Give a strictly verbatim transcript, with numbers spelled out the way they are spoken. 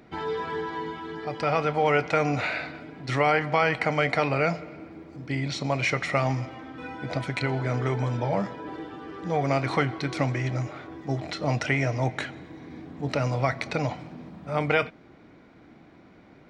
Att det hade varit en drive-by kan man ju kalla det. En bil som hade kört fram utanför krogen Blue Moon Bar. Någon hade skjutit från bilen mot entrén och mot en av vakterna. Han berättade